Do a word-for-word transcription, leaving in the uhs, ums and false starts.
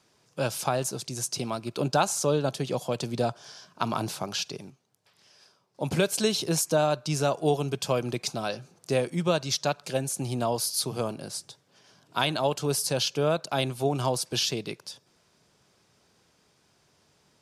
äh, falls es dieses Thema gibt. Und das soll natürlich auch heute wieder am Anfang stehen. Und plötzlich ist da dieser ohrenbetäubende Knall, der über die Stadtgrenzen hinaus zu hören ist. Ein Auto ist zerstört, ein Wohnhaus beschädigt.